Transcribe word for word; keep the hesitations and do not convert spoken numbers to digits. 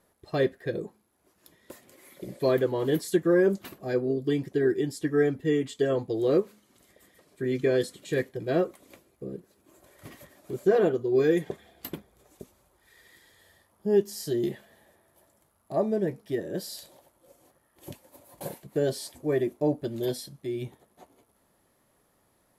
Pipe Co. You can find them on Instagram. I will link their Instagram page down below for you guys to check them out. But with that out of the way, let's see. I'm gonna guess that the best way to open this would be